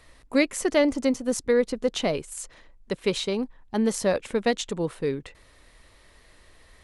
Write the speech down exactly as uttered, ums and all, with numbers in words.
Griggs had entered into the spirit of the chase, the fishing, and the search for vegetable food.